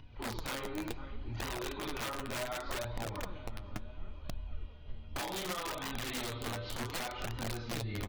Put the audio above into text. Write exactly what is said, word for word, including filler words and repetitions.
concerning the liquid carbon dioxide form. Only relevant video clips were captured from this video.